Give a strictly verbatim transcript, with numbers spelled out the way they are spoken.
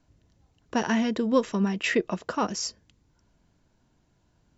but I had to work for my trip of course